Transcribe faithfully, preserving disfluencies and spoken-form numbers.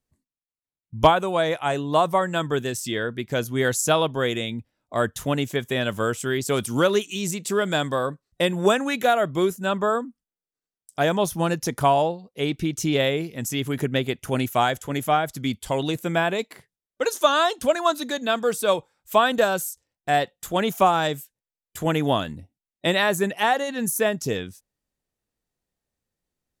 By the way, I love our number this year because we are celebrating our twenty-fifth anniversary. So it's really easy to remember. And when we got our booth number, I almost wanted to call A P T A and see if we could make it twenty-five twenty-five to be totally thematic. But it's fine. twenty-one's a good number. So find us at twenty-five twenty-one. And as an added incentive,